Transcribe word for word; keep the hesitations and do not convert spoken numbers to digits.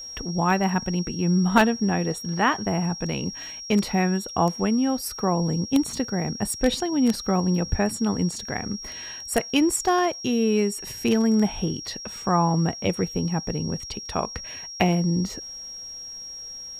why they're happening, but you might have noticed that they're happening in terms of when you're scrolling Instagram, especially when you're scrolling your personal Instagram. So Insta is feeling the heat from everything happening with TikTok and